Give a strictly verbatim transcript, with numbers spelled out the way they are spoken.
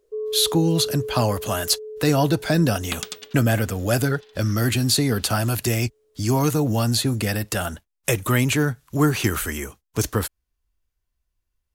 Schools and power plants, they all depend on you. No matter the weather, emergency, or time of day, you're the ones who get it done. At Grainger, we're here for you with prof-